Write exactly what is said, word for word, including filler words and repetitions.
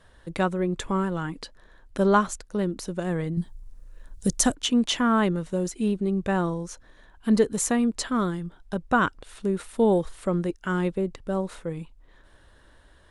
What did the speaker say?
the gathering twilight, the last glimpse of Erin, the touching chime of those evening bells, and at the same time a bat flew forth from the ivied belfry.